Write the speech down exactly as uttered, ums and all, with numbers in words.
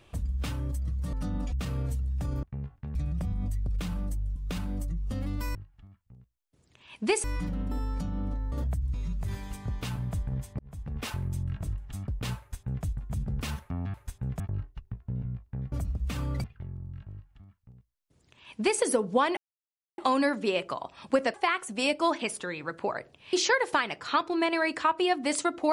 This This is a one-owner vehicle with a F A Q S vehicle history report. Be sure to find a complimentary copy of this report